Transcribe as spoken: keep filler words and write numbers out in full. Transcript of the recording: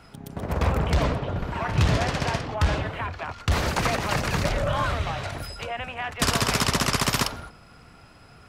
The enemy has your location.